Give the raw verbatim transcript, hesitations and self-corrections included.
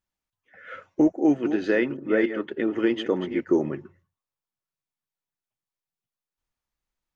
Ook over de zijn wij tot overeenstemming gekomen.